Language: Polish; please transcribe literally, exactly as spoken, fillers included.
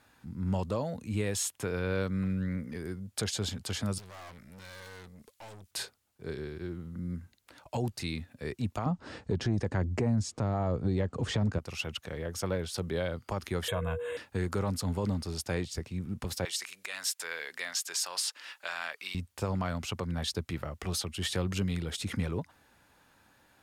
modą jest coś, co, co się nazywa oat, O T I P A, czyli taka gęsta, jak owsianka troszeczkę. Jak zalejesz sobie płatki owsiane gorącą wodą, to zostaje ci taki, powstaje ci taki gęsty, gęsty sos i to mają przypominać te piwa. Plus oczywiście olbrzymie ilości chmielu.